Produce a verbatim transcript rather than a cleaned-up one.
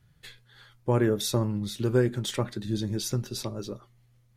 Body of songs LeVay constructed using his synthesizer.